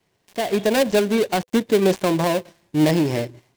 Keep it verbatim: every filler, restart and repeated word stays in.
क्या इतना जल्दी अस्तित्व में संभव नहीं है।